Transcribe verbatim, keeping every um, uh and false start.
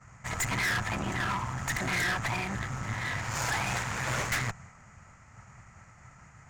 It's gonna happen, you know, it's gonna happen, but